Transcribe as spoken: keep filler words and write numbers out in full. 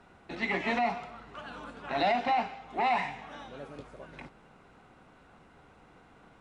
النتيجة كده ثلاثة واحد.